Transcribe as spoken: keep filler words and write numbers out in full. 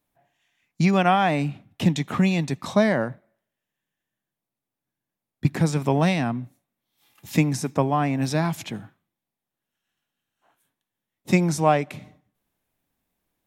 you and I can decree and declare, because of the Lamb, things that the lion is after. Things like